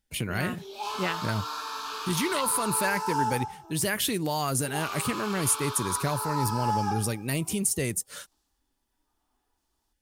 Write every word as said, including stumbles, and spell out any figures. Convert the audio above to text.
right? Yeah. yeah. Did you know, fun fact, everybody, there's actually laws, and I can't remember how many states it is. California is one of them, but there's like nineteen states